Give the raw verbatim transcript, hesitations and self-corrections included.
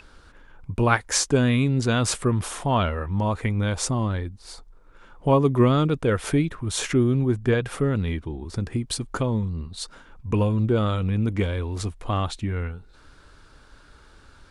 black stains as from fire marking their sides, while the ground at their feet was strewn with dead fir needles and heaps of cones blown down in the gales of past years.